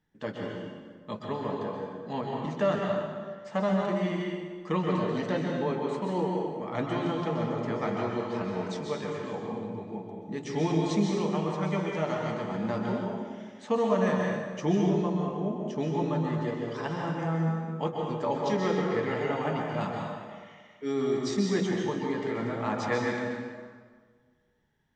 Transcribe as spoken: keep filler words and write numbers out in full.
딱히. 어 그런 것 같아요. 어 일단 사람들이 그런 거잖아요. 일단 뭐 서로 뭐 안 좋은 상태로 만나면 계속 안 좋은 걸로 가는 거고 친구가 됐을 거고 뭐고 이제 좋은 친구로 한번 사귀어 보자라고 이제 만나도 서로 간에 좋은 것만 보고 좋은 것만 얘기하고 가능하면 어 그러니까 억지로라도 배려를 하려고 하니까 그 친구의 조건 중에 들어가면 '아 쟤는'